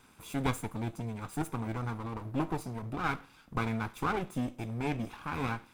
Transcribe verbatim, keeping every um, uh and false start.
sugar circulating in your system, or you don't have a lot of glucose in your blood, but in actuality, it may be higher